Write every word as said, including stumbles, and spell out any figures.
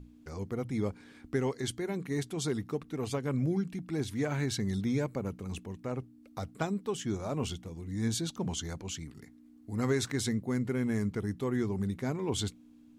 operativa, pero esperan que estos helicópteros hagan múltiples viajes en el día para transportar a tantos ciudadanos estadounidenses como sea posible. Una vez que se encuentren en territorio dominicano, los